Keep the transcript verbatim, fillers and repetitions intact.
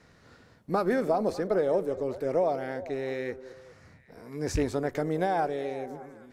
Ma vivevamo sempre, ovvio, col terrore, anche nel senso, nel camminare.